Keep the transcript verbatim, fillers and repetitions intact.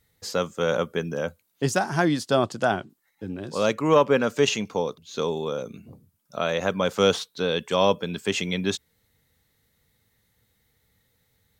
I've, uh, I've been there. Is that how you started out in this? Well, I grew up in a fishing port, so um, I had my first uh, job in the fishing industry.